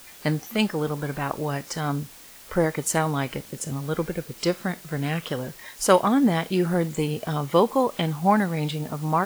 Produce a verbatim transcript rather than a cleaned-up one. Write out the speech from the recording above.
and think a little bit about what um, prayer could sound like if it's in a little bit of a different vernacular. So on that, you heard the uh, vocal and horn arranging of Mark